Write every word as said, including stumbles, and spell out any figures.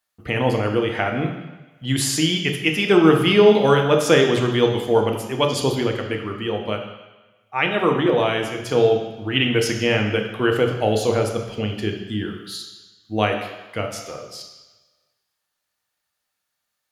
panels, and I really hadn't. You see, it's it's either revealed or let's say it was revealed before, but it's, it wasn't supposed to be like a big reveal. But I never realized until reading this again that Griffith also has the pointed ears, like Guts does.